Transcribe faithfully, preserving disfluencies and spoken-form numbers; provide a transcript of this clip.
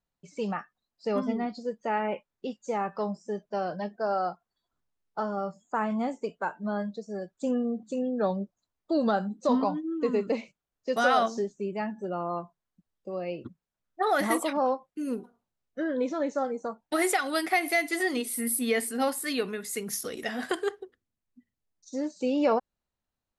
信嘛，所以我现在嗯就是在一家公司的那个呃 finance department，就是金金融部门做工，对对嗯，对，就做哇哦，实习这样子咯。对，然后那我很想，过后，嗯，嗯，你说你说你说。我很想问看一下，就是你实习的时候是有没有薪水的？实习有